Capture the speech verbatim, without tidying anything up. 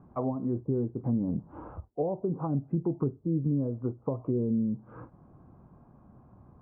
I want your serious opinion. Oftentimes, people perceive me as this fucking